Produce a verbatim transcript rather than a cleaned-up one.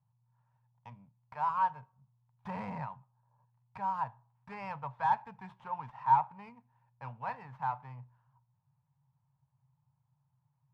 And god damn, god damn, the fact that this show is happening and when it is happening,